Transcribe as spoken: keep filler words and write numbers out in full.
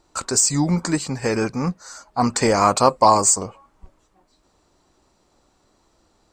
des jugendlichen Helden am Theater Basel.